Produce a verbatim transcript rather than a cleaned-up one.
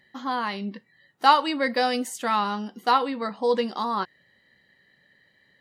behind. Thought we were going strong, thought we were holding on.